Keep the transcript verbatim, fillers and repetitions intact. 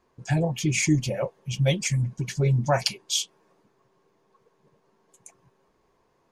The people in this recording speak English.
The penalty shootout is mentioned between brackets.